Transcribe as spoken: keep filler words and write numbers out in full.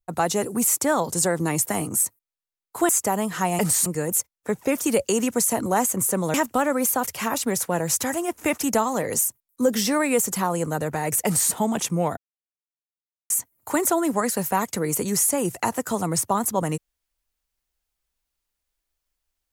budget, we still deserve nice things. Quince stunning high-end goods for fifty to eighty percent less than similar. We have buttery soft cashmere sweaters starting at fifty dollars, luxurious Italian leather bags, and so much more. Quince only works with factories that use safe, ethical, and responsible manufacturing.